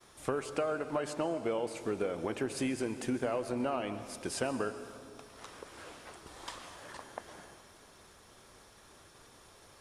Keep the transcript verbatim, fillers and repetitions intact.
First start of my snowmobiles for the winter season two thousand nine. It's December.